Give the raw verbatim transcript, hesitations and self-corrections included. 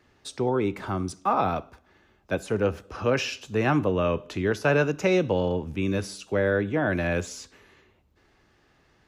story comes up that sort of pushed the envelope to your side of the table, Venus square Uranus.